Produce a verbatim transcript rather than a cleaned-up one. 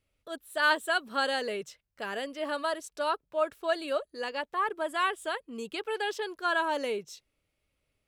उत्साहसँ भरल अछि कारण जे हमर स्टॉक पोर्टफोलियो लगातार बजारसँ नीके प्रदर्शन कऽ रहल अछि।